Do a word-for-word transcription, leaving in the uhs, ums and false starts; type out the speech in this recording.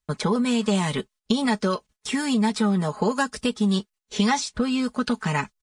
の町名である、飯名と旧稲町の方角的に東ということから、